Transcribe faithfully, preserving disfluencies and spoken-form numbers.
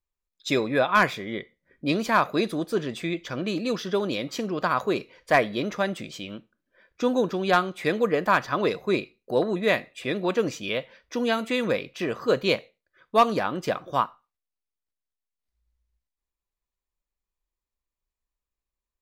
九月二十日，宁夏回族自治区成立六十周年庆祝大会在银川举行。中共中央、全国人大常委会、国务院、全国政协、中央军委致贺电，汪洋讲话。